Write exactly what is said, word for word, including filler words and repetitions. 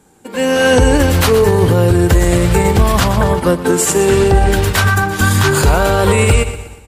दिल को भर देंगे मोहब्बत से खाली